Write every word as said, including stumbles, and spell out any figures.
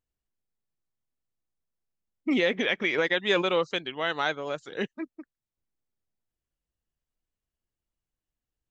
Yeah, exactly. Like I'd be a little offended. Why am I the lesser?